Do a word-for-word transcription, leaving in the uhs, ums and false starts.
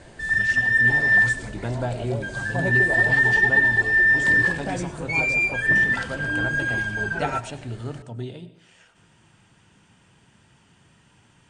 ماشيين فيها وبص الجبال بقى ايه وعمالين نلف يمين وشمال وبص بتفاجئ صخره تلاقي صخره في وشك. اخوانا الكلام ده كان ممتع بشكل غير طبيعي.